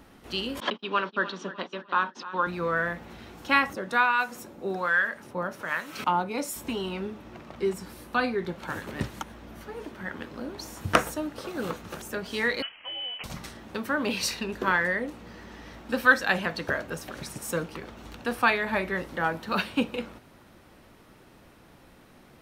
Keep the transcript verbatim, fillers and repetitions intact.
If you want to purchase a pet gift box for your cats or dogs or for a friend. August's theme is fire department. Fire department, Luce. So cute. So here is information card. The first, I have to grab this first. It's so cute. The fire hydrant dog toy.